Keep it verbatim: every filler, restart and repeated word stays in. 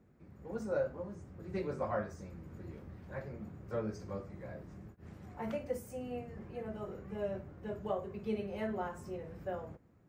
What was the what was what do you think was the hardest scene for you? And I can throw this to both of you guys. I think the scene, you know, the the, the well, the beginning and last scene in the film